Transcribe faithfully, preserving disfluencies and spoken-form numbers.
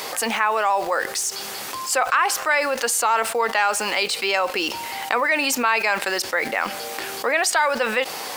and how it all works. So I spray with the SATA four thousand H V L P, and we're gonna use my gun for this breakdown. We're gonna start with a